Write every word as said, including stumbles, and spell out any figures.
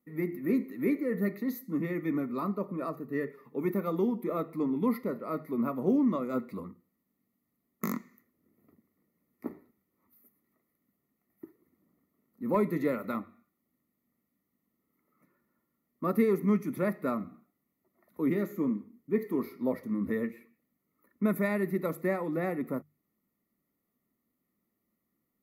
vi vi vi er det kristne her, vi med blanda oss med alt det her, og vi tar lot i ötlun, og lust etter ötlun, hava hona i ötlun. Jeg vet ikke gjøre det. Matteus nio tretton, og Jesun Viktors lorsten her. Men færre tid av sted og lære hva